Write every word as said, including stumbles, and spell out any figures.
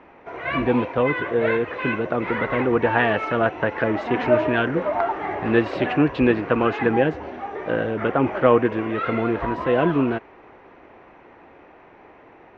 እንደምታዩት ክፍል በጣም ጥበት አለ ወደ ሃያ ሰባት አካባቢ ሴክሽኖች ነው ያሉ እነዚህ ሴክሽኖች እነዚህ ተማሪዎች ለመያዝ በጣም ክራውድድ ከመሆኑ የተነሳ ያሉና